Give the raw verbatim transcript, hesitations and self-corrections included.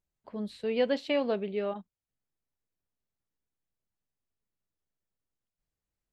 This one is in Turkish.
konusu ya da şey olabiliyor.